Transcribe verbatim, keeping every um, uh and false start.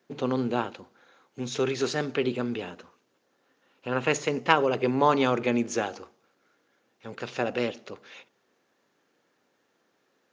Non dato, un sorriso sempre ricambiato. È una festa in tavola che Moni ha organizzato. È un caffè all'aperto.